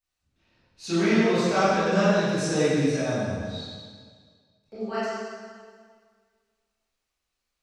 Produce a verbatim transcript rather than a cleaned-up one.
Serena will stop at nothing to save these animals. What?